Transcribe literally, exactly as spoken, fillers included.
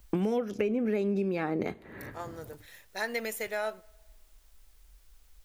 Mor benim rengim yani. Anladım. Ben de mesela